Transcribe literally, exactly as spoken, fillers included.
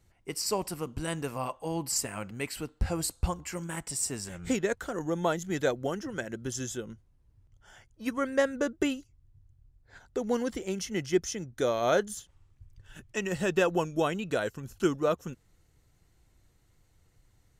It's sort of a blend of our old sound mixed with post-punk dramaticism. Hey, that kind of reminds me of that one dramaticism. You remember, B? The one with the ancient Egyptian gods? And it had that one whiny guy from Third Rock from...